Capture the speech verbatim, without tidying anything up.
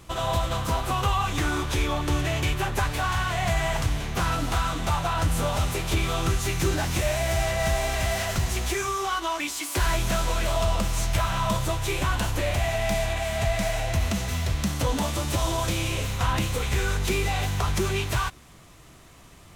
友と共に愛と勇気で悪に立つ